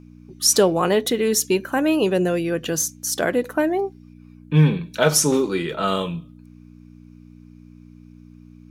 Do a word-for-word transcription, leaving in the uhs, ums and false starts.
still wanted to do speed climbing, even though you had just started climbing? Mm, absolutely. Um,